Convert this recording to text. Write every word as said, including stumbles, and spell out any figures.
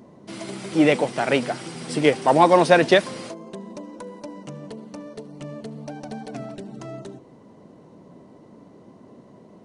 y de Costa Rica. Así que vamos a conocer al chef.